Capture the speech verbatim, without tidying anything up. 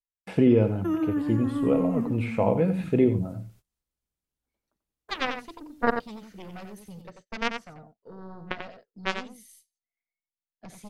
Fria, né? Porque aqui no sul, ela, quando chove, é frio, né? É, fica um pouquinho frio, mas assim, pra você ter noção, o mês, assim,